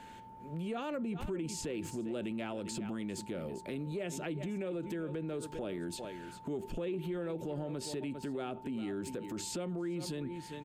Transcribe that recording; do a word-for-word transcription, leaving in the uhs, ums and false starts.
you ought to be pretty safe with letting Alex Abrines go. And yes, I do know that there have been those players who have played here in Oklahoma City throughout the years that for some reason